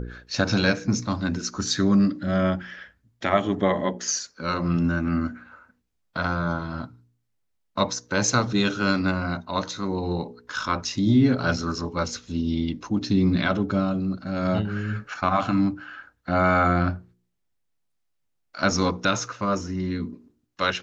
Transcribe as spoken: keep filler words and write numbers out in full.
Ich hatte letztens noch eine Diskussion äh, darüber, ob es ähm, einen, äh, ob es besser wäre, eine Autokratie, also sowas wie Putin, Erdogan äh, Mhm. fahren, äh, also ob das quasi